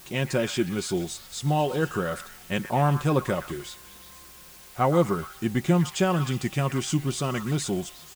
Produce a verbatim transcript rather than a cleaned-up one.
anti-ship missiles, small aircraft, and armed helicopters. However, it becomes challenging to counter supersonic missiles,